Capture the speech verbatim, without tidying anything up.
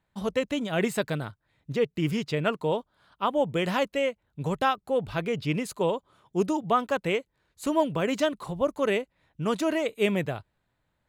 ᱦᱚᱛᱮᱛᱮᱧ ᱟᱹᱲᱤᱥ ᱟᱠᱟᱱᱟ ᱡᱮ ᱴᱤᱵᱷᱤ ᱪᱮᱱᱮᱞ ᱠᱚ ᱟᱵᱚ ᱵᱮᱲᱦᱟᱭᱛᱮ ᱜᱷᱚᱴᱟᱜ ᱠᱚ ᱵᱷᱟᱜᱮ ᱡᱤᱱᱤᱥ ᱠᱚ ᱩᱫᱩᱜ ᱵᱟᱝ ᱠᱟᱛᱮ ᱥᱩᱢᱩᱝ ᱵᱟᱹᱲᱤᱡᱟᱱ ᱠᱷᱚᱵᱚᱨ ᱠᱚᱨᱮ ᱱᱚᱡᱚᱨᱮ ᱮᱢ ᱮᱫᱟ ᱾